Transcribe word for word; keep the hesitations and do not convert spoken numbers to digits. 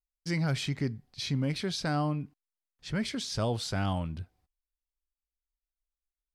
amazing how she could, she makes her sound, she makes herself sound